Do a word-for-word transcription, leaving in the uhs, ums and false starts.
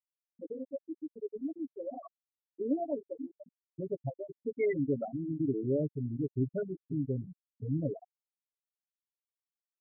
그래서 이렇게 하고 있어요. 오해가 있잖아요. 그래서 가장 크게 이제 많은 분들이 오해하시는 게 골프를 치는 건 너무나